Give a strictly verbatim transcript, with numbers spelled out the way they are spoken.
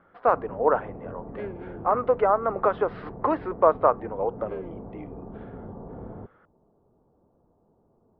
スターっていうのはおらへんねやろみたいな、うんうん、あの時あんな昔はすっごいスーパースターっていうのがおったのにっていう